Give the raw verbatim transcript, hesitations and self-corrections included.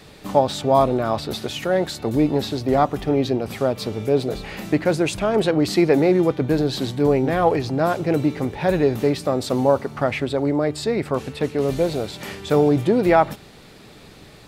Call SWOT analysis, the strengths, the weaknesses, the opportunities, and the threats of a business. Because there's times that we see that maybe what the business is doing now is not going to be competitive based on some market pressures that we might see for a particular business. So when we do the opportunity